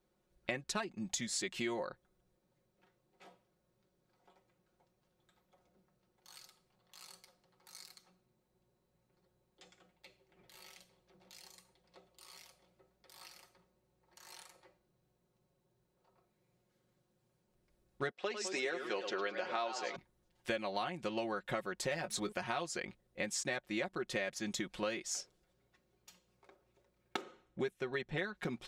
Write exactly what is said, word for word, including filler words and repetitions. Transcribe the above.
and tighten to secure. Replace the air filter in the housing. Then align the lower cover tabs with the housing and snap the upper tabs into place. With the repair complete,